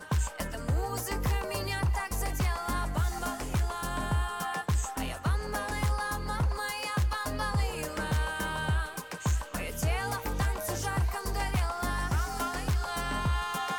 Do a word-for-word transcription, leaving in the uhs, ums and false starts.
Эта музыка меня так задела. Бамбалила, а я бамбалила, мама, я бамбалила. Мое тело в танце жарком горело. Бамбалила,